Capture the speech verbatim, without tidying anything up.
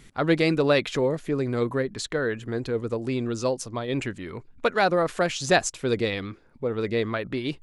I regained the lakeshore, feeling no great discouragement over the lean results of my interview, but rather a fresh zest for the game, whatever the game might be.